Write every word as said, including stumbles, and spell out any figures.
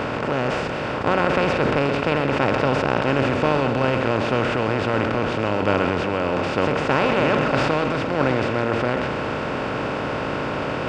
list on our Facebook page, K ninety-five Tulsa. And if you follow Blake on social, he's already posted all about it as well. So it's exciting. Yep, I saw it this morning, as a matter of fact.